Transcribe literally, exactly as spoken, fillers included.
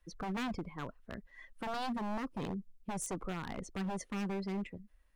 was prevented, however, from even looking his surprise by his father's entrance.